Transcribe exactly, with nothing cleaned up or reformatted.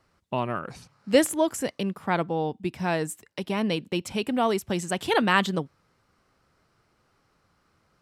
on Earth. This looks incredible because, again, they, they take him to all these places. I can't imagine the